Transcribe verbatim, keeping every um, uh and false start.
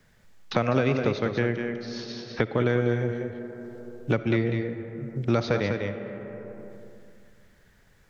O sea, no la he visto, o sea que sé cuál es la, peli- la serie.